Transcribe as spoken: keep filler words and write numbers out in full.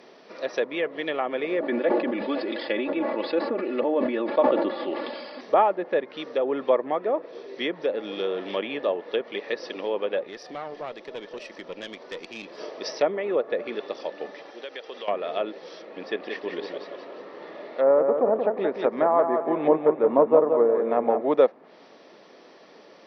اسابيع بين العمليه بنركب الجزء الخارجي البروسيسور اللي هو بيلتقط الصوت. بعد تركيب ده والبرمجه بيبدا المريض او الطفل يحس ان هو بدا يسمع، وبعد كده بيخش في برنامج تاهيل السمعي والتاهيل التخاطبي، وده بياخد له على الاقل من ست شهور لسنه. دكتور، هل شكل السماعه بيكون ملفت للنظر وانها موجوده